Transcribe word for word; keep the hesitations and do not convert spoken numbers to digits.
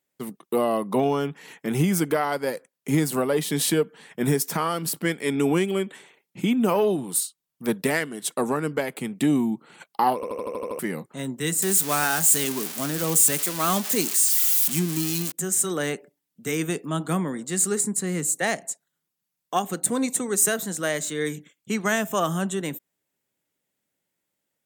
uh, going, and he's a guy that his relationship and his time spent in New England, he knows the damage a running back can do out of the field. And this is why I say with one of those second round picks, you need to select David Montgomery. Just listen to his stats. Off of twenty-two receptions last year, he ran for one hundred